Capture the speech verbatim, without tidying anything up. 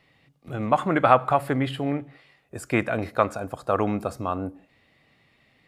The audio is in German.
Macht man überhaupt Kaffeemischungen? Es geht eigentlich ganz einfach darum, dass man